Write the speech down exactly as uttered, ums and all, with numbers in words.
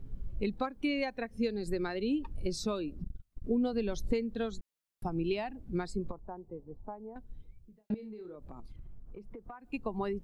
El Parque de Atracciones de Madrid es hoy uno de los centros familiar más importantes de España y también de Europa. Este parque, como he dicho